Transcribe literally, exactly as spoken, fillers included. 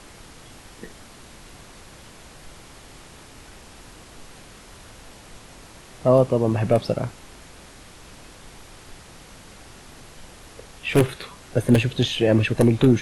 اه طبعا بحبها بصراحة. شفته بس ما شفتش، يعني مش مكملتوش.